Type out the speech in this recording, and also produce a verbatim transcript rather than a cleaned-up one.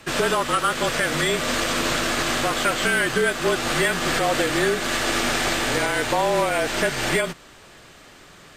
C'est l'entraînement confirmé. On va rechercher un deux à trois dixièmes du quart de mille. Il y a un bon euh, sept dixièmes.